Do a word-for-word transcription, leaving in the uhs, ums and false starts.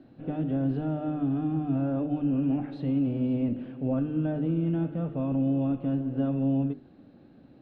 جزاء المحسنين والذين كفروا وكذبوا